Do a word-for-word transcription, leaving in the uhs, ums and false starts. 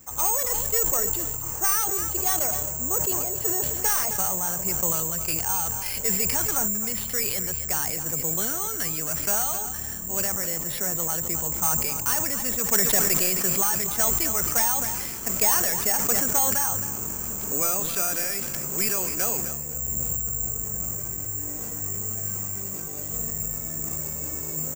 all in a stupor, just crowded together, looking into the sky. Well, a lot of people are looking up. It's because of a mystery in the sky. Is it a balloon, a U F O? Whatever it is, it sure has a lot of people talking. Eyewitness News reporter Jeff DeGates is live in Chelsea, where crowds have gathered. Jeff, what's this all about? Well, Sade, we don't know.